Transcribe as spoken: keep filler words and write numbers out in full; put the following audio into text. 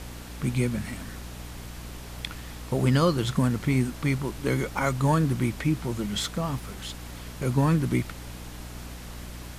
be given him. But we know there's going to be people, there are going to be people that are scoffers. There are going to be